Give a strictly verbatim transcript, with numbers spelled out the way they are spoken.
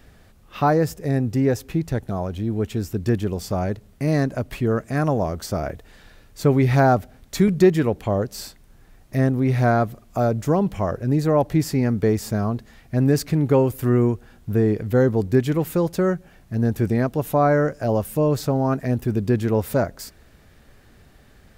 highest end D S P technology, which is the digital side, and a pure analog side. So we have two digital parts, and we have a drum part, and these are all P C M-based sound, and this can go through the variable digital filter, and then through the amplifier, L F O, so on, and through the digital effects.